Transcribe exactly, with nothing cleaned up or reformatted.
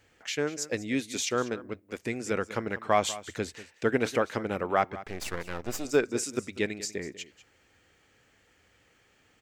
actions and use discernment with the things that are coming across, because they're going to start coming at a rapid pace right now. This is the, this is the beginning stage.